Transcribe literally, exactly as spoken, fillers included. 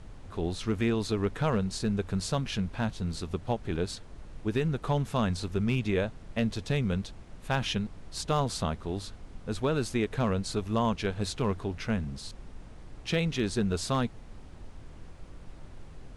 reveals a recurrence in the consumption patterns of the populace, within the confines of the media, entertainment, fashion, style cycles, as well as the occurrence of larger historical trends. Changes in the psyche